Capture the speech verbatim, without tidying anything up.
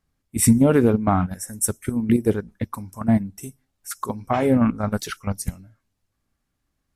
I Signori del Male, senza più un leader e componenti, scompaiono dalla circolazione.